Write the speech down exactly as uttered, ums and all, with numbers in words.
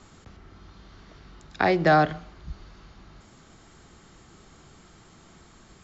айдар